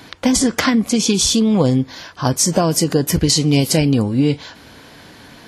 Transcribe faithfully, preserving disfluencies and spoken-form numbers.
但是看这些新闻，好知道这个，特别是在纽约，